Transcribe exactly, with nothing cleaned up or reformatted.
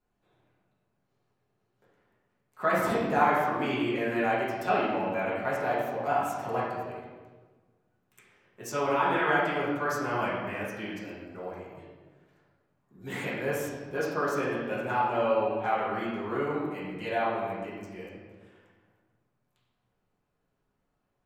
Christ didn't die for me, and then I get to tell you all about it. Christ died for us collectively. And so when I'm interacting with a person, I'm like, man, this dude's annoying. Man, this, this person does not know how to read the room and get out when the getting's good.